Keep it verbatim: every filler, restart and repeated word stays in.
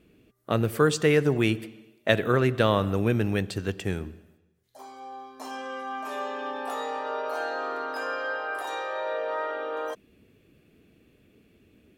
On the first day of the week, at early dawn, the women went to the tomb.